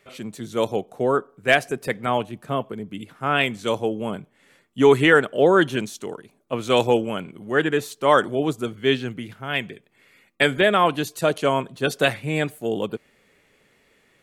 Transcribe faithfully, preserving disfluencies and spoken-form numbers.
To Zoho Corp, that's the technology company behind Zoho One. You'll hear an origin story of Zoho One. Where did it start? What was the vision behind it? And then I'll just touch on just a handful of the